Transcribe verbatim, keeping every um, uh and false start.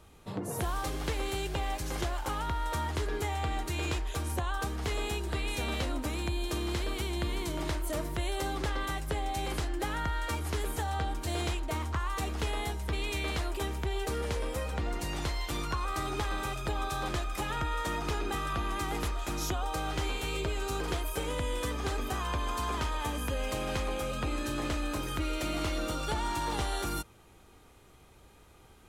Something extraordinary, something real, to fill my days and nights with something that I can feel, can feel. I'm not gonna compromise. Surely you can sympathize. Say you feel the